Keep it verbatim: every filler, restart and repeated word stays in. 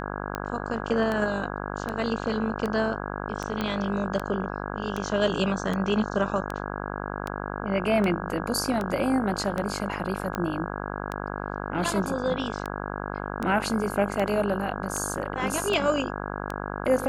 بافكّر كده أشغّل لي فيلم كده يفصلني عن الmood ده كلّه، قولي لي أشغّل إيه مثلًا، ادّيني اقتراحات. إيه ده جامد. بُصّي مبدئيًا ما تشغّليش الحريفة اتنين. ما لأ أعرفش ما أنتِ ت تهزريش. ما أعرفش أنتِ اتفرّجتِ عليه والّا لأ، بس ده بُصّي عجبني أوي. إيه ده اتفرّجتِ